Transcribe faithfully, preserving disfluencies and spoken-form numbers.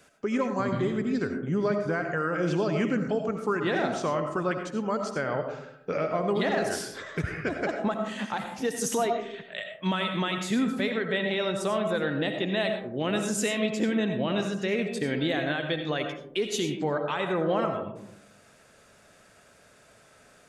But you don't mind David either. You like that era as well. You've been hoping for a yeah. Dave song for like two months now uh, on the Yes. my, I just, just like my my two favorite Van Halen songs that are neck and neck. One is a Sammy tune and one is a Dave tune. Yeah, and I've been like itching for either one of them.